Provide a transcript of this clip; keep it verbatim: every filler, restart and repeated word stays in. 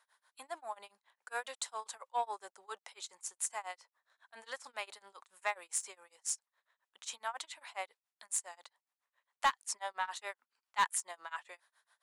In the morning Gerda told her all that the wood-pigeons had said, and the little maiden looked very serious, but she nodded her head and said, "That's no matter, that's no matter.